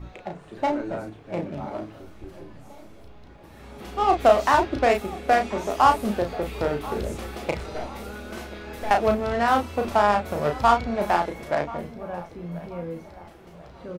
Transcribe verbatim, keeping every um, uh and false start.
Also, algebraic expressions are often just referred to as expressions. That when we're announced for class and we're talking about expressions, what I've seen here is